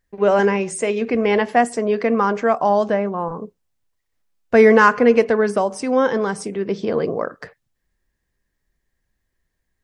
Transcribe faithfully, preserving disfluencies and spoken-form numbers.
Will and I say you can manifest and you can mantra all day long, but you're not going to get the results you want unless you do the healing work.